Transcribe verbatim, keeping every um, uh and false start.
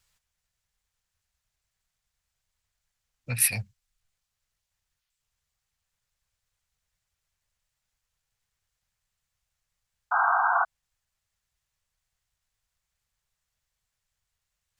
tout à fait.